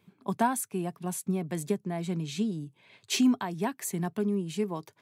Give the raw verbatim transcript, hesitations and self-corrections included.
Otázky, jak vlastně bezdětné ženy žijí, čím a jak si naplňují život,